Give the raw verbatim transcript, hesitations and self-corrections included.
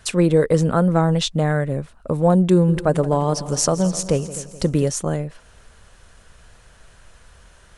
Its reader is an unvarnished narrative of one doomed by the laws of the southern states to be a slave.